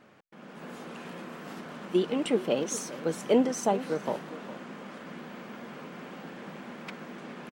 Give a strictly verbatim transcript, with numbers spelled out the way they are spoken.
The interface was indecipherable.